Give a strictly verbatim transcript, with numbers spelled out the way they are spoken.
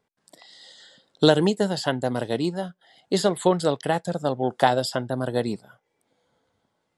L'ermita de Santa Margarida és al fons del cràter del volcà de Santa Margarida.